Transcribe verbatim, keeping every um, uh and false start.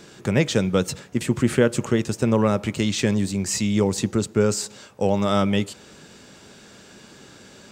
connection. But if you prefer to create a standalone application using C or C plus plus, or uh, make